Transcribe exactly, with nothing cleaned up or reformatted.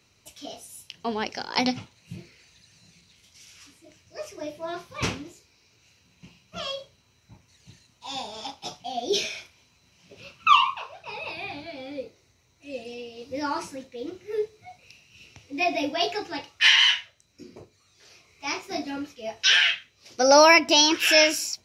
Kiss. Oh my god. Let's wait for our friends. Hey. Hey. Hey. They're all sleeping. And then they wake up like, ah! That's the jump scare. Ah! Ballora dances.